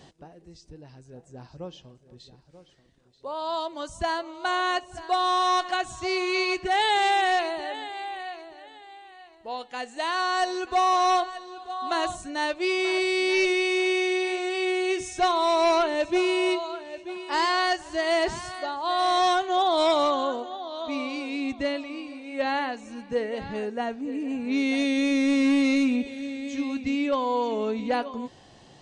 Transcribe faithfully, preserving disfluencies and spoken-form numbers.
بعدش دل حضرت زهرا شاد بشه. با مسمت با قصیده با غزل با مثنوی صاحبی از اصفهان و بیدلی از دهلوی جودی و یقم